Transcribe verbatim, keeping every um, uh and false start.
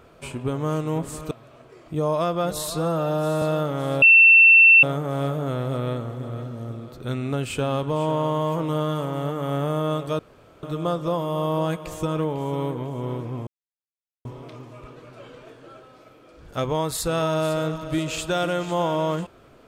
به من افتاد یا ابسنت ان شعبان قد مضى اکثر ابا سعد بیشتر ما